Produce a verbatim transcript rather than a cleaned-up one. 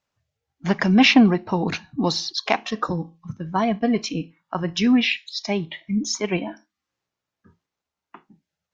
The Commission report was skeptical of the viability of a Jewish state in Syria.